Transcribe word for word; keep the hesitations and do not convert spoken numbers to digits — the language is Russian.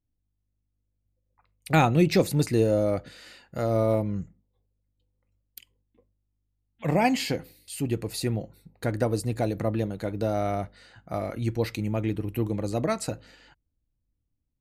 А, ну и что, в смысле, э, э, раньше, судя по всему, когда возникали проблемы, когда э, япошки не могли друг с другом разобраться,